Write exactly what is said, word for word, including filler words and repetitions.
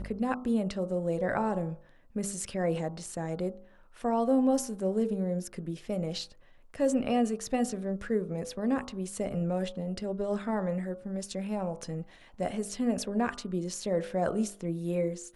could not be until the later autumn, Missus Carey had decided, for although most of the living rooms could be finished, Cousin Anne's expensive improvements were not to be set in motion until Bill Harmon heard from Mister Hamilton that his tenants were not to be disturbed for at least three years.